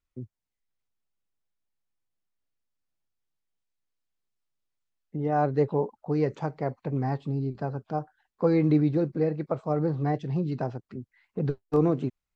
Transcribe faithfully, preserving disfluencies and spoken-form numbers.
यार देखो, कोई अच्छा कैप्टन मैच नहीं जीता सकता, कोई इंडिविजुअल प्लेयर की परफॉर्मेंस मैच नहीं जीता सकती, ये दो, दोनों चीज